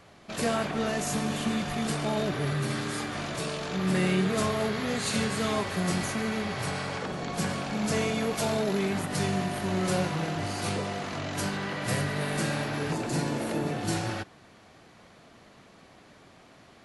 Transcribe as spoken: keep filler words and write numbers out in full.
God bless and keep you always. May your wishes all come true. May you always do for others and let others do for you.